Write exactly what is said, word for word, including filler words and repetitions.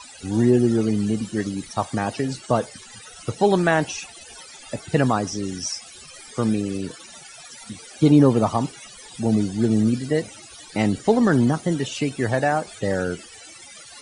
really, really nitty-gritty, tough matches, but the Fulham match epitomizes, for me, getting over the hump when we really needed it. And Fulham are nothing to shake your head at. They're